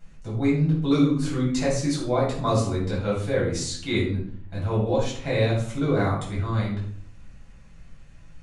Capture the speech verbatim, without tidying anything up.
The wind blew through Tess's white muslin to her very skin, and her washed hair flew out behind.